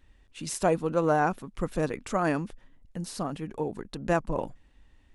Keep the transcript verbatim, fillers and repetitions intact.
She stifled a laugh of prophetic triumph and sauntered over to Beppo.